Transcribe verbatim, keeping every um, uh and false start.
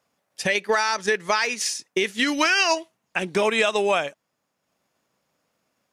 Take Rob's advice, if you will. And go the other way.